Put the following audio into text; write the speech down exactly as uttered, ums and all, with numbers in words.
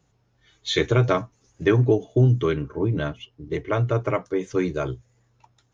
Se trata de un conjunto en ruinas de planta trapezoidal.